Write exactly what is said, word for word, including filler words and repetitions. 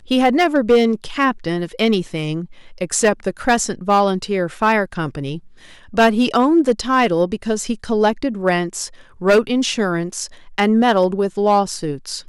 He had never been captain of anything except the Crescent Volunteer Fire Company, but he owned the title because he collected rents, wrote insurance, and meddled with lawsuits.